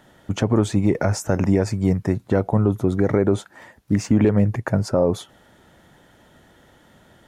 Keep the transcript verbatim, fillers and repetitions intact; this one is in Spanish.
La lucha prosigue hasta el día siguiente, ya con los dos guerreros visiblemente cansados.